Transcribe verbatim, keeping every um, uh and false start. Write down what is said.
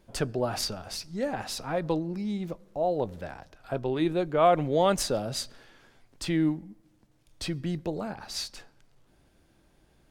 to bless us. Yes, I believe all of that. I believe that God wants us to, to be blessed.